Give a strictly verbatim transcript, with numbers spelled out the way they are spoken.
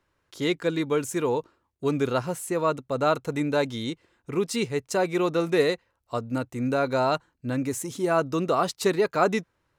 ಕೇಕಲ್ಲಿ ಬಳ್ಸಿರೋ ಒಂದ್ ರಹಸ್ಯವಾದ್ ಪದಾರ್ಥದಿಂದಾಗಿ ರುಚಿ ಹೆಚ್ಚಾಗಿರೋದಲ್ದೇ ಅದ್ನ ತಿಂದಾಗ ನಂಗೆ ಸಿಹಿಯಾದ್ದೊಂದ್ ಆಶ್ಚರ್ಯ ಕಾದಿತ್.